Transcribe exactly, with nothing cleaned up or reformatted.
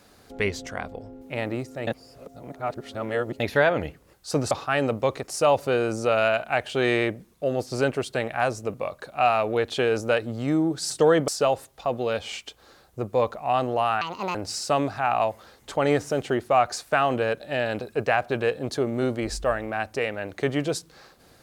space travel. Andy, thanks. Thanks for having me. So the behind the book itself is uh, actually almost as interesting as the book, uh, which is that you Storybook self-published the book online, and somehow twentieth Century Fox found it and adapted it into a movie starring Matt Damon. Could you just